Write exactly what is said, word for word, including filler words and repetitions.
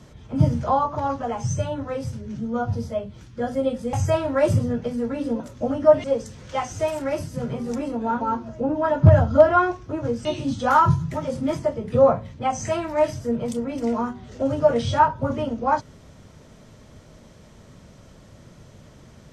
And because it's all caused by that same racism you love to say doesn't exist. That same racism is the reason when we go to this. That same racism is the reason why when we want to put a hood on, we resist these jobs, we're dismissed at the door. That same racism is the reason why when we go to shop, we're being watched.